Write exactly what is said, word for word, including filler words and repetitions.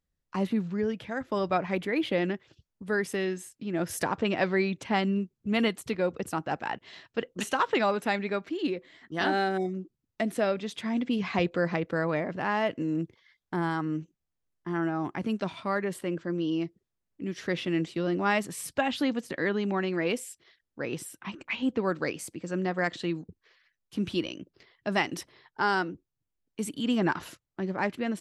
I have to be really careful about hydration versus, you know, stopping every ten minutes to go. It's not that bad, but stopping all the time to go pee. Yeah. Um, and so just trying to be hyper, hyper aware of that. And um, I don't know. I think the hardest thing for me, nutrition and fueling wise, especially if it's an early morning race, race. I, I hate the word race because I'm never actually competing event, um, is eating enough. Like if I have to be on the